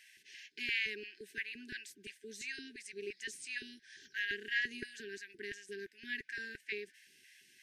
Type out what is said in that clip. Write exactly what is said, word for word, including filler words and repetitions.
Eh, oferim doncs, difusió, visibilització a les ràdios, a les empreses de la comarca, fer